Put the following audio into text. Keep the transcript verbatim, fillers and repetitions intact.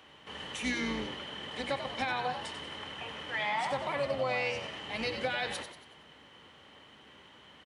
to pick up a pallet, step out of the way, and it dives